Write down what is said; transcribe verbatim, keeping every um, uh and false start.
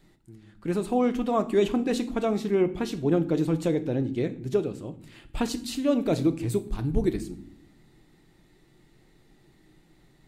그래서 서울 초등학교에 현대식 화장실을 팔십오 년까지 설치하겠다는 이게 늦어져서 팔십칠 년까지도 계속 반복이 됐습니다.